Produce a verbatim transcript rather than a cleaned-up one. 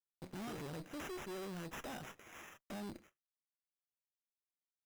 technology. Like, this is really hard stuff. And